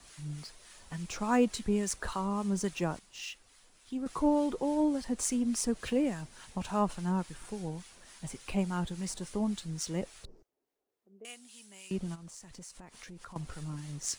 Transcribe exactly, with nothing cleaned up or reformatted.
and, and tried to be as calm as a judge. He recalled all that had seemed so clear not half an hour before, as it came out of Mister Thornton's lips, and then he made an unsatisfactory compromise.